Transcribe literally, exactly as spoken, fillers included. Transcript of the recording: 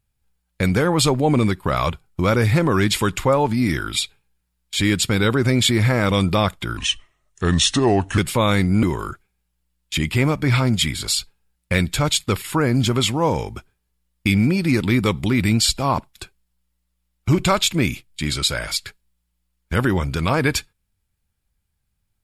And there was a woman in the crowd who had a hemorrhage for twelve years. She had spent everything she had on doctors and still could find newer. She came up behind Jesus and touched the fringe of his robe. Immediately the bleeding stopped. "Who touched me?" Jesus asked. Everyone denied it.